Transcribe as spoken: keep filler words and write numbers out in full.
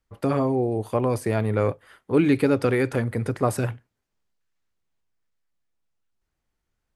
جربتها وخلاص يعني. لو قول لي كده طريقتها يمكن تطلع سهل.